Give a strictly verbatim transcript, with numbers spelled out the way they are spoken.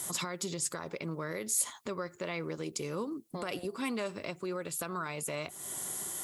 It's hard to describe it in words, the work that I really do. But you kind of, if we were to summarize it,